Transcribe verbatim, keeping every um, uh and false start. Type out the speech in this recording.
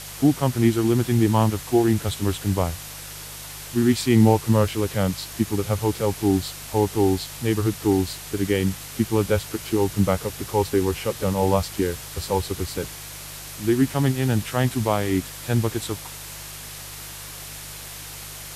All companies are limiting the amount of chlorine customers can buy. We're seeing more commercial accounts, people that have hotel pools, power pools, neighborhood pools, that again, people are desperate to open back up because they were shut down all last year, as also said. They were coming in and trying to buy eight, ten buckets of